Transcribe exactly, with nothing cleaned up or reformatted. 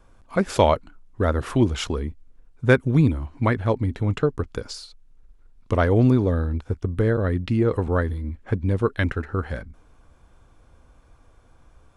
I thought, rather foolishly, that Weena might help me to interpret this, but I only learned that the bare idea of writing had never entered her head.